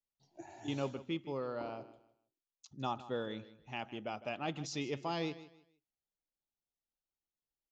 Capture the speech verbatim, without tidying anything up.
you know, but people are uh, not very happy about that. And I can see if I,